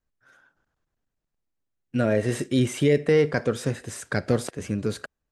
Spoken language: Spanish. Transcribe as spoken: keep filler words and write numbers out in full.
No, ese es i siete catorce catorce setecientos.